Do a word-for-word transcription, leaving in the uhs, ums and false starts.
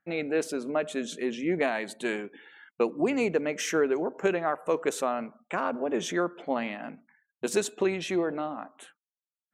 need this as much as, as you guys do. But we need to make sure that we're putting our focus on, God, what is your plan? Does this please you or not?